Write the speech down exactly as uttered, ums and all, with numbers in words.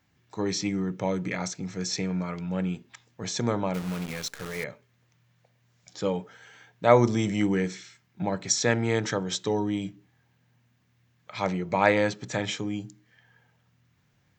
Corey Seager would probably be asking for the same amount of money or similar amount of money as Correa. So that would leave you with Marcus Semien, Trevor Story, Javier Baez potentially.